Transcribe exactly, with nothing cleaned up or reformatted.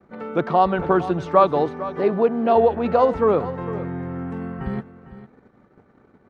the common person struggles, they wouldn't know what we go through.